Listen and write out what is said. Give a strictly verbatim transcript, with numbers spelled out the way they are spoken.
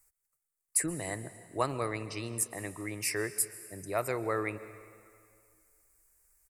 Two men, one wearing jeans and a green shirt, and the other wearing